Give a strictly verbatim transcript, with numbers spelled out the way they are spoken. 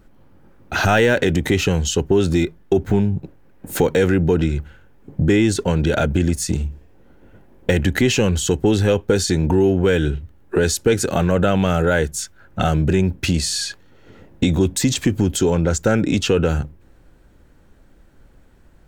Higher education suppose dey open for everybody based on their ability. Education suppose help person grow well, respect another man right, and bring peace. E go teach people to understand each other.